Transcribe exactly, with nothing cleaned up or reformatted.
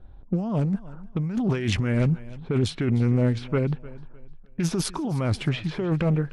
Juan, the middle-aged man, said a student in the next bed, is the schoolmaster she served under.